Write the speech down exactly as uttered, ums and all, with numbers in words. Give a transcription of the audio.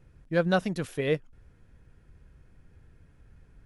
You have nothing to fear.